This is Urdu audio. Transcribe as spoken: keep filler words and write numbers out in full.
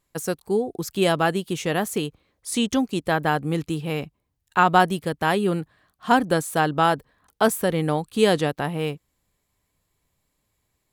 ریاست کو اس کی آبادی کی شرح سے سیٹوں کی تعداد ملتی ہے آبادی کا تعین ہر دس سال بعد ازسر نو کیا جاتا ہے ۔